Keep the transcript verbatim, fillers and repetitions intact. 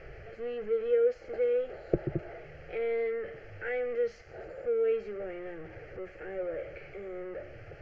three videos today, and I'm just crazy right now with I R E C, and